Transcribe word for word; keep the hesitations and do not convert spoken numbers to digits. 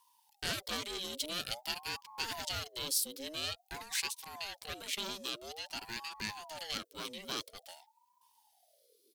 આ કાર્યો છે અંતર્ગત બે હજાર દસ સુધીની અણુશસ્ત્રોને ક્રમશઃ નાબૂદી કરવાની બાંહેધરી આપવાની વાત હતી.